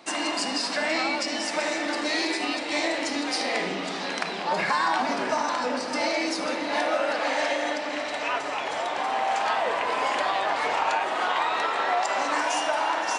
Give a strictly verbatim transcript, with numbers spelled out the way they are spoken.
Seems as strange as when the days begin to change, or how we thought those days would never end. And I start to